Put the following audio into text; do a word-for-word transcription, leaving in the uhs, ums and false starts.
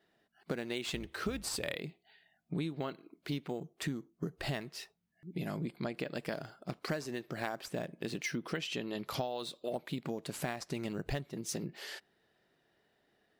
But a nation could say, we want people to repent. You know, we might get like a, a president perhaps that is a true Christian and calls all people to fasting and repentance. And